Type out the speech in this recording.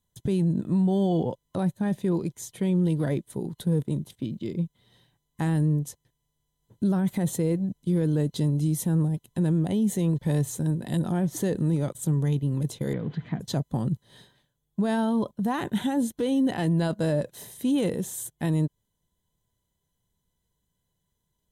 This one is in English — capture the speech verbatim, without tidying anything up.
It's been more like I feel extremely grateful to have interviewed you. And like I said, you're a legend. You sound like an amazing person, and I've certainly got some reading material to catch up on. Well, that has been another fierce and